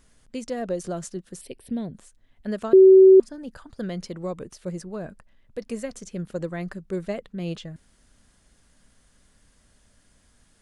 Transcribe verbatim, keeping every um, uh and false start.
These turbos lasted for six months, and the Vice not only complimented Roberts for his work, but gazetted him for the rank of brevet major.